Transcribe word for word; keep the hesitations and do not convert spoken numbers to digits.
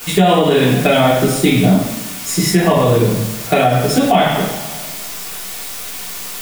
Cici havaların karartısıyla sisli havaların karartısı farklı.